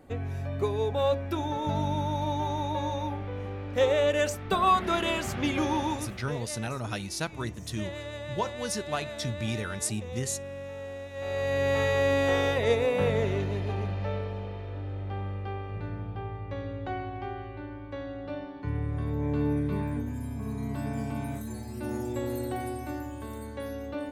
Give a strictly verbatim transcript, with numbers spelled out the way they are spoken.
como tú. Eres todo, eres mi luz. As a journalist, and I don't know how you separate the two, what was it like to be there and see this?